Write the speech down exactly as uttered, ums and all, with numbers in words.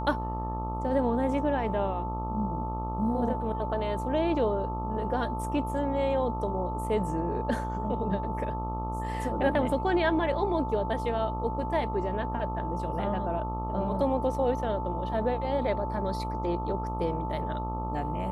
あ、じゃあでも同じぐらいだ。うん、もうでもなんかね、それ以上が突き詰めようともせず、もうなんか、そうだね、だから多分そこにあんまり重きを私は置くタイプじゃなかったんでしょうね。だからもともとそういう人だともう喋れれば楽しくてよくてみたいな。だね。